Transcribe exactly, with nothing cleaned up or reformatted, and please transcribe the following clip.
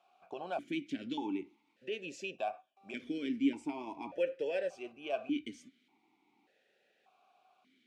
con una fecha doble de visita. Viajó el día sábado a Puerto Varas y el día viernes